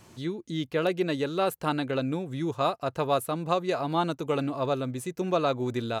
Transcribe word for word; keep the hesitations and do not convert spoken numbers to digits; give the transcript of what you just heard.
You ಈ ಕೆಳಗಿನ ಎಲ್ಲಾ ಸ್ಥಾನಗಳನ್ನು ವ್ಯೂಹ ಅಥವಾ ಸಂಭಾವ್ಯ ಅಮಾನತುಗಳನ್ನು ಅವಲಂಬಿಸಿ ತುಂಬಲಾಗುವುದಿಲ್ಲ.